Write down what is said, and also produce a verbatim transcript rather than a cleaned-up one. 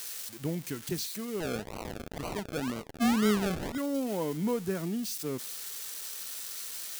Donc, qu'est-ce que euh, comme innovation moderniste